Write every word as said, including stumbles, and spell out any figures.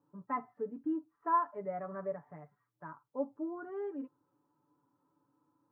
un pezzo di pizza ed era una vera festa. Oppure mi